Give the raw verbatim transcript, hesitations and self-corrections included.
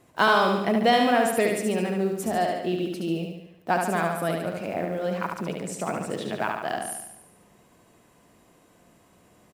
Um, and then when I was thirteen and I moved to A B T, that's when I was like, okay, I really have to make a strong decision about this.